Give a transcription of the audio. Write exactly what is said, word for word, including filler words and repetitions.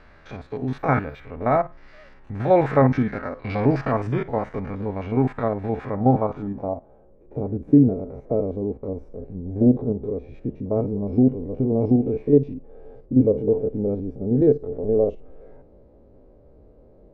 Teraz to ustawiać, prawda? Wolfram, czyli taka żarówka zwykła, standardowa żarówka wolframowa, czyli ta tradycyjna, taka stara żarówka z takim włóknem, która się świeci bardzo na żółto. Dlaczego na żółto świeci? I dlaczego w takim razie jest na niebiesko? Ponieważ